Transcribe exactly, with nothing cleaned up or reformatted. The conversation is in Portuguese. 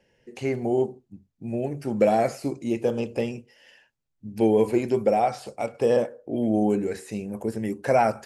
Queimou muito o braço e também tem. Boa, veio do braço até o olho, assim, uma coisa meio crato.